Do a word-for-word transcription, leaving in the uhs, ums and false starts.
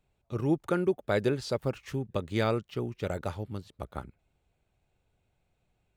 روپ کنڈُک پیدل سفر چھُ بگیال چٮ۪و چراگاہَو منٛز پکان۔